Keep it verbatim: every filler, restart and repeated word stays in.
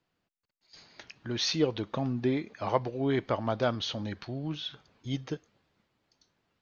Le sire de Candé, rabroué par madame son épouse, id.